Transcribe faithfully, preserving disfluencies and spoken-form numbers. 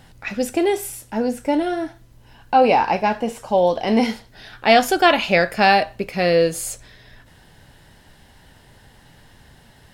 I was gonna, I was gonna, oh yeah, I got this cold. And then I also got a haircut because